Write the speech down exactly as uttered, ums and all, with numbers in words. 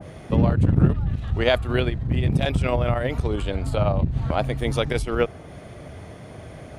the larger group, we have to really be intentional in our inclusion. So I think things like this are really